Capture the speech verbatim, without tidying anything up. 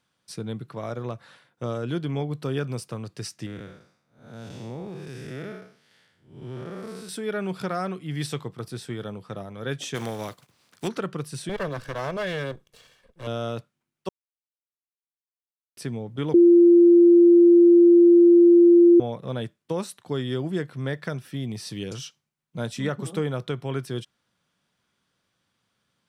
se ne bi kvarila. Uh, ljudi mogu to jednostavno testirati. Procesuiranu hranu i visoko procesuiranu hranu. Reći ćemo ovako. Ultraprocesuirana hrana je uh, to, recimo, bilo onaj tost koji je uvijek mekan, fin i svjež. Znači, iako stoji na toj polici već